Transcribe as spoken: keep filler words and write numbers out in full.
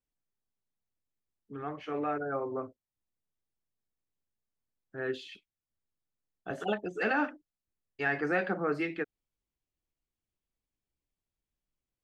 لا ما شاء الله عليا والله. ماشي. اسالك اسئله يعني كذلك كفوازير كده.